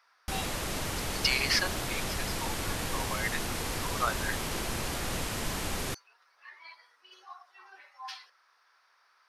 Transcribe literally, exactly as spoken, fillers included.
Jason makes his home in Providence, Rhode Island.